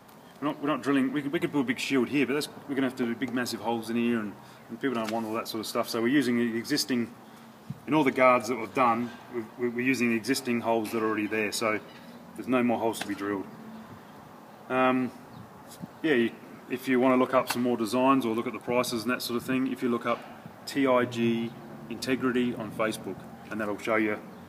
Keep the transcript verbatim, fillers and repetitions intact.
We're not, we're not drilling, we could, we could put a big shield here, but that's, we're going to have to do big massive holes in here, and, and people don't want all that sort of stuff. So we're using the existing, in all the guards that we've done, we're, we're using the existing holes that are already there, so there's no more holes to be drilled. Um, yeah, you, if you want to look up some more designs or look at the prices and that sort of thing, if you look up T I G Integrity on Facebook, and that'll show you